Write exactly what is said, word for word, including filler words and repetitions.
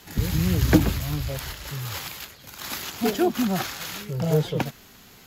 你这不吧？